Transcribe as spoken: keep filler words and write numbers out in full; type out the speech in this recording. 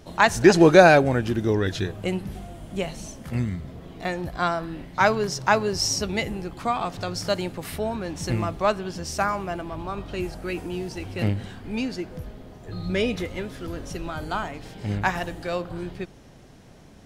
I, this what God wanted you to go right here. And yes. Mm. And um, I was I was submitting the craft. I was studying performance, and mm. my brother was a sound man, and my mom plays great music, and mm. music, major influence in my life. Mm. I had a girl group.